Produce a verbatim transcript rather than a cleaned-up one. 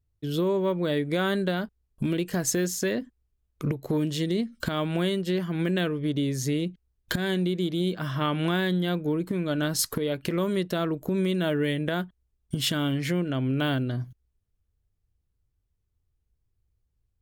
eizooba bwa Uganda omuri Kasese, Rukungiri, Kamwenje hamwe na Rubirizi kandi riri aha mwanya gurikwingana square kilometer rukumi na rwenda nshanju na munana.